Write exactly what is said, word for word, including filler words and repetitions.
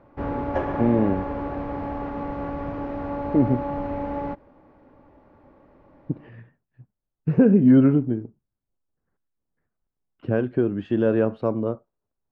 Hmm. Yürürüm diyor. Kel kör bir şeyler yapsam da.